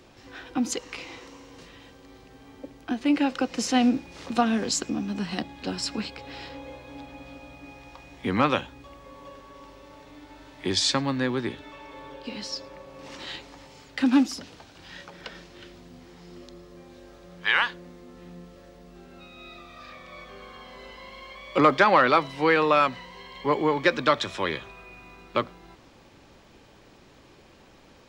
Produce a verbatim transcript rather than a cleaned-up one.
I'm sick. I think I've got the same virus that my mother had last week. Your mother? Is someone there with you? Yes. Come home, son. Vera? Well, look, don't worry, love. We'll, uh, we'll, we'll get the doctor for you. Look.